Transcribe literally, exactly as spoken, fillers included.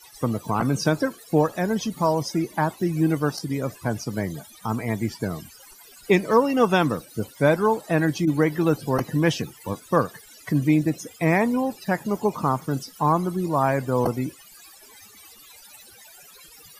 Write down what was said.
From the Kleinman Center for Energy Policy at the University of Pennsylvania, I'm Andy Stone. In early November, the Federal Energy Regulatory Commission, or FERC, convened its annual technical conference on the reliability